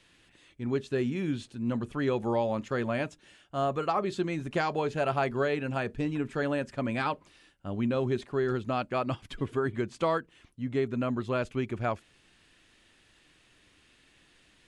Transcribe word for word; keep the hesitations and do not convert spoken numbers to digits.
in which they used number three overall on Trey Lance. Uh, but it obviously means the Cowboys had a high grade and high opinion of Trey Lance coming out. Uh, we know his career has not gotten off to a very good start. You gave the numbers last week of how